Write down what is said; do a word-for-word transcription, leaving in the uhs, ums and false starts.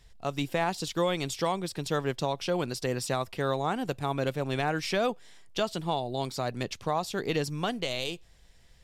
of the fastest growing and strongest conservative talk show in the state of South Carolina, the Palmetto Family Matters Show. Justin Hall alongside Mitch Prosser. It is Monday,